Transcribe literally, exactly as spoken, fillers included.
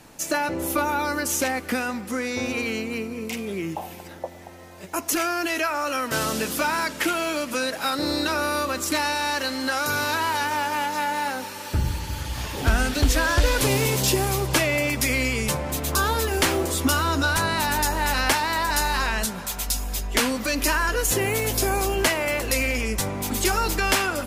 Stop for a second, breathe. I'll turn it all around if I could, but I know it's not enough. I've been trying to reach you, baby. I lose my mind. You've been kinda see-through lately. You're good